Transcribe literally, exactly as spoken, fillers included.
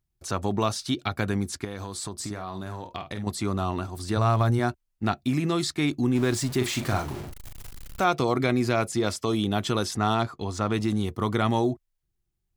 sa v oblasti akademického, sociálneho a emocionálneho vzdelávania na Illinoiskej univerzite v Chicagu. Táto organizácia stojí na čele snách o zavedenie programov,